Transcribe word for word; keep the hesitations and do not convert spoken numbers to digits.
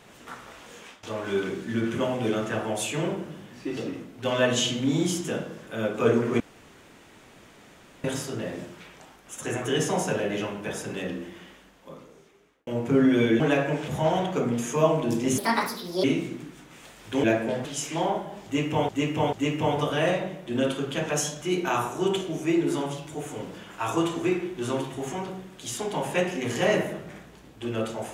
dans le, le plan de l'intervention, si, si. Dans l'alchimiste, euh, Paulo Coelho, personnel. C'est très intéressant ça, la légende personnelle. On peut le, on la comprendre comme une forme de destin particulier dont l'accomplissement dépend, dépend, dépendrait de notre capacité à retrouver nos envies profondes, à retrouver nos envies profondes qui sont en fait les rêves de notre enfant.